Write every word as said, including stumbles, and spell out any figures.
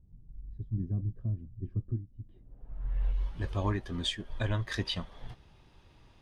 Ce sont des arbitrages, des choix politiques. La parole est à Monsieur Alain Chrétien.